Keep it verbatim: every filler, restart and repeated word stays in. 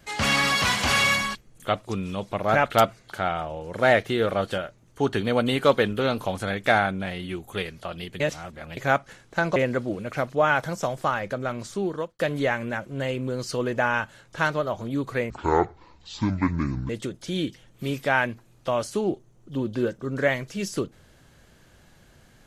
ครับคุณนพรัตน์ครับข่าวแรกที่เราจะพูดถึงในวันนี้ก็เป็นเรื่องของสถานการณ์ในยูเครนตอนนี้เป็นอย่างไรครับทางยูเครนระบุนะครับว่าทั้งสองฝ่ายกำลังสู้รบกันอย่างหนักในเมืองโซเลดาทางตะวันออกของยูเครนครับซึ่งเป็นหนึ่งในจุดที่มีการต่อสู้ดุเดือดรุนแรงที่สุด